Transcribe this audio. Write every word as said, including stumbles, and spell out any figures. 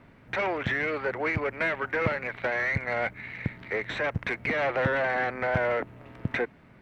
Told you that we would never do anything uh, except together and uh, to